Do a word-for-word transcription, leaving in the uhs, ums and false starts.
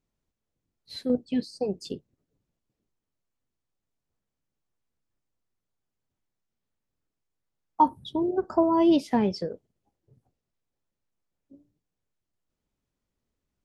数十センチ。あ、そんな可愛いサイズ。